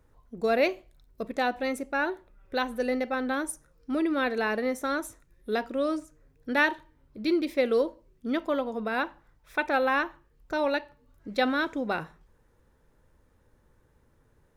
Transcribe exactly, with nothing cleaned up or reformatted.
Gorée, hôpital principal, place de l'indépendance, monument de la renaissance, Lac Rose, Ndar, Dindi Felo, Niokolo-Koba, Fatala, Kaolack, Jama, Touba.